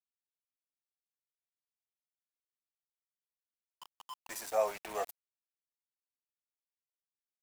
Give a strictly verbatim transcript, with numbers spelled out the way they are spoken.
This is how we do our